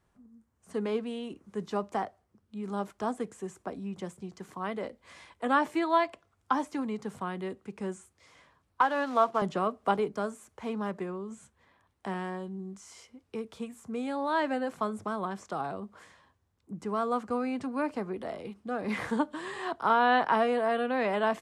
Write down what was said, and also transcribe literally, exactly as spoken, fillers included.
So maybe the job that you love does exist, but you just need to find it. And I feel like I still need to find it because I don't love my job, but it does pay my bills and it keeps me alive and it funds my lifestyle. Do I love going into work every day? No. I, I I don't know. And I